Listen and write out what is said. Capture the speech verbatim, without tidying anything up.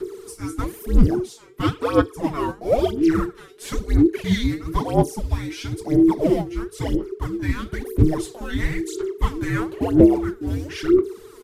This is the force that acts on our object to impede the oscillations of the object. So the damping force creates the damped harmonic motion.